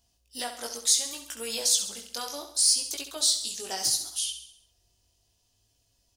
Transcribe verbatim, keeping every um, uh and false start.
La producción incluía sobre todo cítricos y duraznos.